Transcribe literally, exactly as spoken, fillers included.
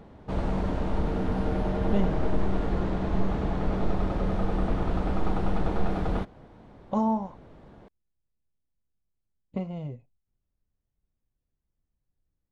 ああ、ええ、